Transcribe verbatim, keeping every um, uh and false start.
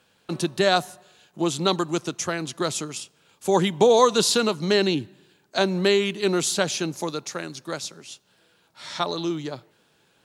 unto death, was numbered with the transgressors. For he bore the sin of many and made intercession for the transgressors. Hallelujah.